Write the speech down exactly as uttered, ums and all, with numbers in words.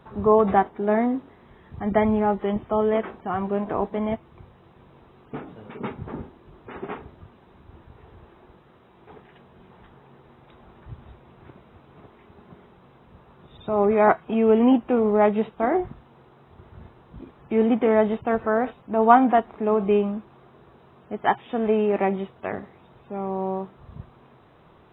go.learn, and then you have to install it. So I'm going to open it. So you are you will need to register. You need to register first. The one that's loading, it's actually register. So